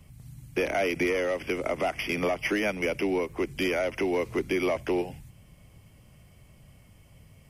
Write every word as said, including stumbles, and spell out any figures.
the idea of the a vaccine lottery, and we have to work with the I have to work with the lotto